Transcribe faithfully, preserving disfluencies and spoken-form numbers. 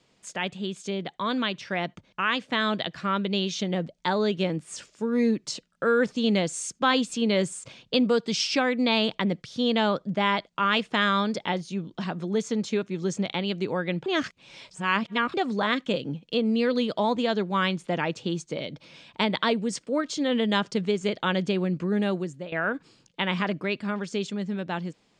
I tasted on my trip. I found a combination of elegance, fruit, earthiness, spiciness in both the Chardonnay and the Pinot that I found, as you have listened to, if you've listened to any of the Oregon, kind of lacking in nearly all the other wines that I tasted. And I was fortunate enough to visit on a day when Bruno was there, and I had a great conversation with him about his